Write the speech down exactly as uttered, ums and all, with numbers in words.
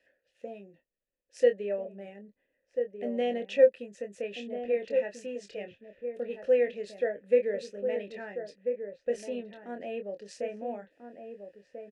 thing, said the old man. And then a choking sensation appeared to have seized him, for he cleared his throat vigorously many times, but seemed unable to say more.